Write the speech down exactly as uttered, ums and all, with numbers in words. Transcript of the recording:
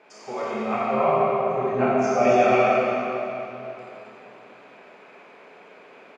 Koordinator für knapp zwei Jahre.